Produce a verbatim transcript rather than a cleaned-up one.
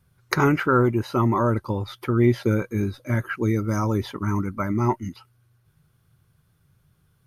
Contrary to some articles, Teresa is actually a valley surrounded by mountains.